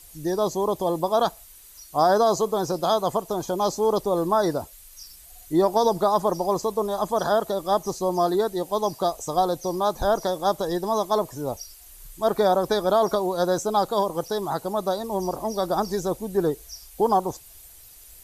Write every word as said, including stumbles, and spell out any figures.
ديدا سورة البقرة آيات صدق سدحات أفرتن شنا سورة المائدة يقضب كأفر بقول صدق أفر حير كإقامة الصوماليات يقضب كسقال التمنات حير كإقامة عيد ماذا قلب كذا مركي أركتي غرالك وهذا سنة كهر قرتي محكمة إنه مرحوم كعنتي سكودلي كنا رفت